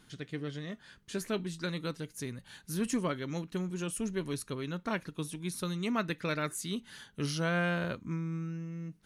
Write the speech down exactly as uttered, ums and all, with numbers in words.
że takie wrażenie, przestał być dla niego atrakcyjny. Zwróć uwagę, ty mówisz o służbie wojskowej, no tak, tylko z drugiej strony nie ma deklaracji, że mm,